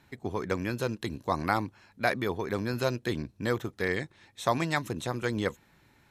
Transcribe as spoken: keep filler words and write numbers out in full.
của Hội đồng Nhân dân tỉnh Quảng Nam, đại biểu Hội đồng Nhân dân tỉnh nêu thực tế sáu mươi lăm phần trăm doanh nghiệp